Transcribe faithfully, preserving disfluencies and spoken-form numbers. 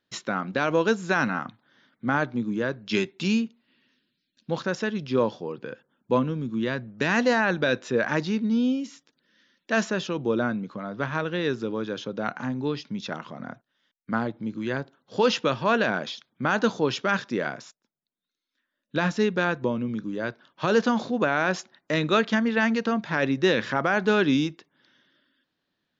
نیستم، در واقع زنم. مرد میگوید جدی؟ مختصری جا خورده. بانو میگوید بله البته، عجیب نیست؟ دستش را بلند میکند و حلقه ازدواجش را در انگشت میچرخاند. مرد میگوید خوش به حالش، مرد خوشبختی است. لحظه بعد بانو میگوید حالتان خوب است؟ انگار کمی رنگتان پریده، خبر دارید؟